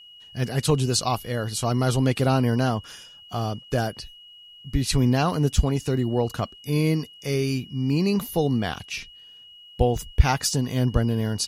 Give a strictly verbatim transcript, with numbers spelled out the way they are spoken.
and I told you this off air, so I might as well make it on air now, uh, that between now and the twenty thirty World Cup, in a meaningful match, both Paxton and Brendan Aarons